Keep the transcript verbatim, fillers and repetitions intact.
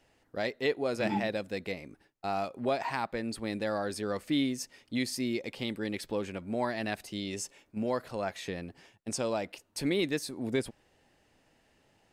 right? It was ahead of the game. Uh, what happens when there are zero fees? You see a Cambrian explosion of more N F Ts, more collection. And so like, to me, this, this